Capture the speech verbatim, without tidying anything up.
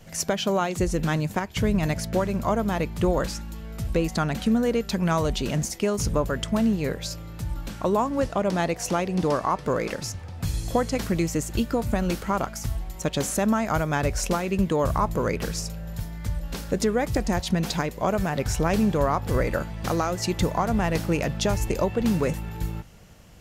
specializes in manufacturing and exporting automatic doors based on accumulated technology and skills of over twenty years. Along with automatic sliding door operators, Quartec produces eco-friendly products such as semi-automatic sliding door operators. The direct attachment type automatic sliding door operator allows you to automatically adjust the opening width,